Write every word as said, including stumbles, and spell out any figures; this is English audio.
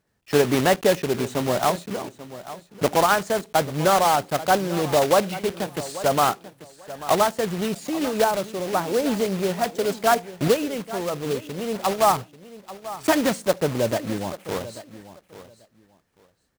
Should it be Mecca? Should it be somewhere else? No. The Quran says, قَدْ نَرَى تَقَلُّبَ وَجْهِكَ فِي السَّمَاءِ. Allah says, we see you, Ya Rasulullah, raising your head to the sky, waiting for revelation. Meaning, Allah, send us the qibla that you want for us.